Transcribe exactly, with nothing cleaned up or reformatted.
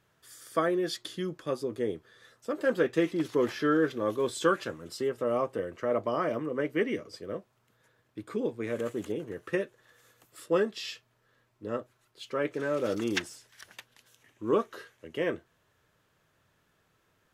finest cube puzzle game. Sometimes I take these brochures and I'll go search them and see if they're out there and try to buy them to make videos, you know. Be cool if we had every game here. Pit, flinch, no, striking out on these. Rook, again.